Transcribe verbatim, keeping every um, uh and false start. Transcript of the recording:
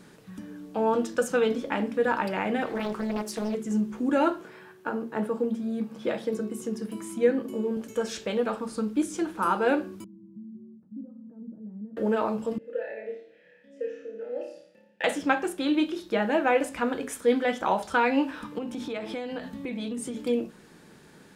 Und das verwende ich entweder alleine oder in Kombination mit diesem Puder, ähm, einfach um die Härchen so ein bisschen zu fixieren. Und das spendet auch noch so ein bisschen Farbe. Ohne Augenbrauenpuder eigentlich sehr schön aus. Also ich mag das Gel wirklich gerne, weil das kann man extrem leicht auftragen und die Härchen bewegen sich den